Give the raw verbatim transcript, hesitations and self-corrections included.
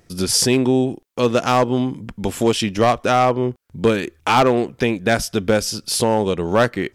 the single of the album before she dropped the album, but I don't think that's the best song of the record.